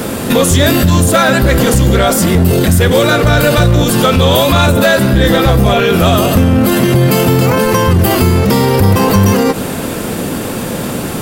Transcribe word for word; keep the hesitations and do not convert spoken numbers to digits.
Siento su arpegio, su gracia, que hace volar barbatus cuando más despliega la falda.